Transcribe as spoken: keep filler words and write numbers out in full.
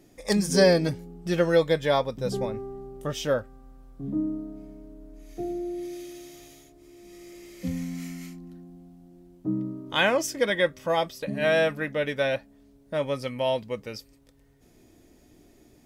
And Zen did a real good job with this one, for sure. I also gotta give props to everybody that, that was involved with this